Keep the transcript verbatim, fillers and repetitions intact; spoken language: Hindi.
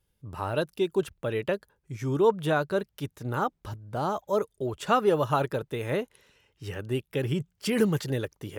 भारत के कुछ पर्यटक यूरोप जाकर कितना भद्दा और ओछा व्यवहार करते हैं, यह देख कर ही चिढ़ मचने लगती है।